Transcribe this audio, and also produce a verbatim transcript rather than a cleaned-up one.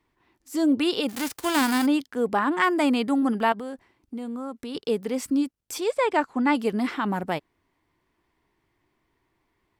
जों बे एड्रेसखौ लानानै गोबां आन्दायनाय दंमोनब्लाबो, नोङो बे एड्रेसनि थि जायगाखौ नागिरनो हामारबाय।